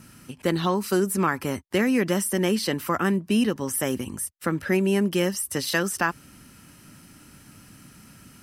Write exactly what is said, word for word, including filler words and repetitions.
than Whole Foods Market. They're your destination for unbeatable savings, from premium gifts to showstop.